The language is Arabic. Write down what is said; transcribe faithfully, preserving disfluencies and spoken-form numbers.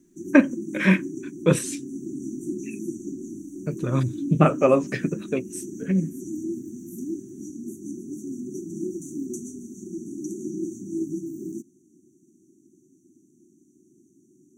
بس تمام. خلاص كده خلص.